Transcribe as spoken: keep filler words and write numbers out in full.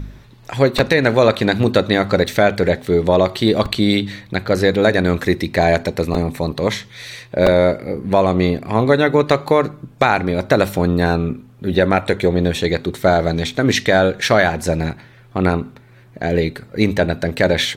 hogyha tényleg valakinek mutatni akar egy feltörekvő valaki, akinek azért legyen önkritikája, tehát ez nagyon fontos, valami hanganyagot, akkor bármi a telefonján ugye már tök jó minőséget tud felvenni, és nem is kell saját zene, hanem elég interneten keres